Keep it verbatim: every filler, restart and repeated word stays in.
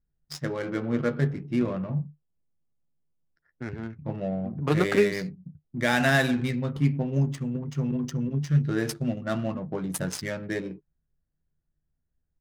se vuelve muy repetitivo, ¿no? Ujú. Como ¿Vos no crees? que gana el mismo equipo mucho, mucho, mucho, mucho, entonces es como una monopolización del,